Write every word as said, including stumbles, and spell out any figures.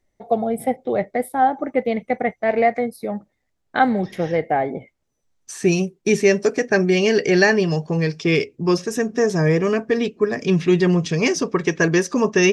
como dices tú, es pesada porque tienes que prestarle atención a muchos detalles. Sí, y siento que también el, el ánimo con el que vos te sentés a ver una película influye mucho en eso, porque tal vez, como te